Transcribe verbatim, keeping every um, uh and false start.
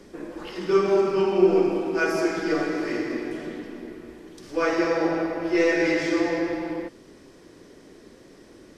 qui demande l'aumône à ceux qui en prient. Voyant Pierre et Jean